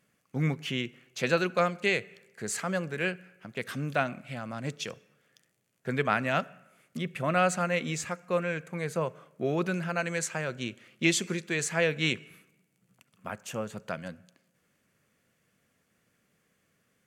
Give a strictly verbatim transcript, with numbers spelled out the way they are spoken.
묵묵히 제자들과 함께 그 사명들을 함께 감당해야만 했죠. 그런데 만약 이 변화산의 이 사건을 통해서 모든 하나님의 사역이, 예수 그리스도의 사역이 맞춰졌다면,